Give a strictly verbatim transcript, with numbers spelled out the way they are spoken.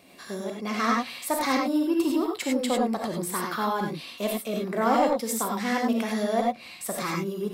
เฮิร์ตซ์นะคะสถานีวิทยุชุมชนปฐมสาคร เอฟ เอ็ม หนึ่งร้อยหกจุดสองห้า เมกะเฮิรตซ์สถานี